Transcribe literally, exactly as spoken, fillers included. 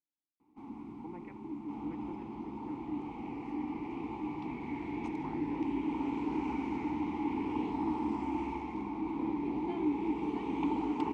Como é que é possível? Como é que fazer isso?